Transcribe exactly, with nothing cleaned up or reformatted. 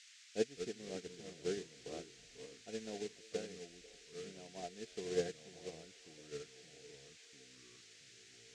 That just hit me like a ton of bricks. I didn't know what to say. You know, my initial reaction was,